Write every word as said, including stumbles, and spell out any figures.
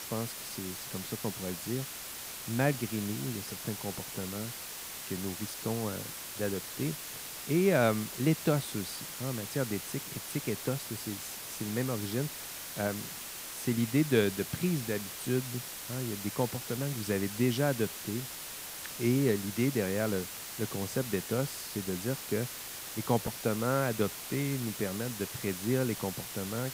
Je pense que c'est, c'est comme ça qu'on pourrait le dire. Malgré nous, il y a certains comportements que nous risquons euh, d'adopter. Et euh, l'éthos aussi, hein, en matière d'éthique. Éthique, éthos, c'est, c'est la même origine. Euh, c'est l'idée de, de prise d'habitude. Hein, il y a des comportements que vous avez déjà adoptés. Et euh, l'idée derrière le, le concept d'éthos, c'est de dire que les comportements adoptés nous permettent de prédire les comportements